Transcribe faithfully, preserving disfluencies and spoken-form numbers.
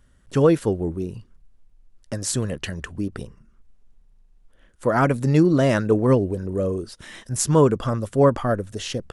Joyful were we, and soon it turned to weeping. For out of the new land a whirlwind rose, and smote upon the forepart of the ship,